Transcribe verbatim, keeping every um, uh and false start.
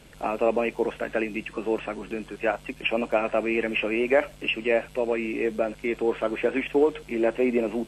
általában egy korosztályt elindítjuk, az országos döntőt játszik, és annak általában érem is a vége, és ugye tavalyi évben két országos ezüst volt, illetve idén az U